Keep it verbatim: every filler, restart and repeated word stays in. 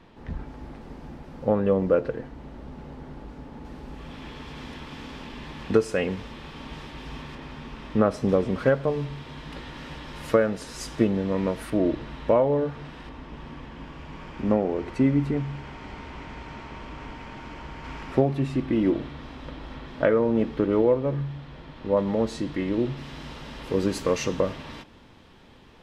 only on battery. The same, nothing doesn't happen. Fans spinning on a full power, no activity. Faulty C P U. I will need to reorder one more C P U for this Toshiba